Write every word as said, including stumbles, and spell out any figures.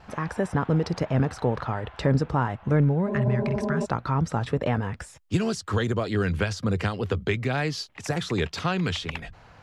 Access not limited to Amex Gold Card. Terms apply. Learn more at americanexpress.com slash with Amex. You know what's great about your investment account with the big guys? It's actually a time machine.